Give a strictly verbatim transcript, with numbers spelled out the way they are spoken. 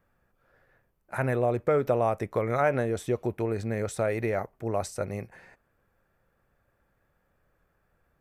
Hänellä oli pöytälaatikolla, niin aina jos joku tuli sinne jossain ideapulassa, niin